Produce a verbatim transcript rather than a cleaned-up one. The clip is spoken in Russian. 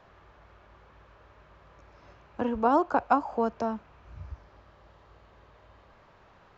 рыбалка охота